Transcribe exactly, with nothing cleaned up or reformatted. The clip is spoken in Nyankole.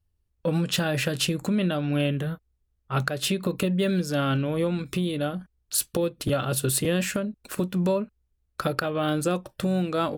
Omu kyasha ky'ikumi na mwenda akakiiko k'ebyemizaano y'omupiira sport ya Association Football kakabanza kutunga